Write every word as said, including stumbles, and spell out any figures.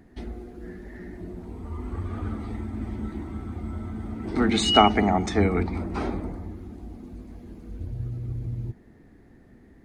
We're just stopping on two.